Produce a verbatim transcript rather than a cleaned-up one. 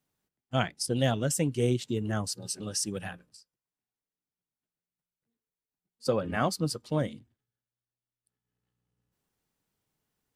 All right, so now let's engage the announcements and let's see what happens. So announcements are playing.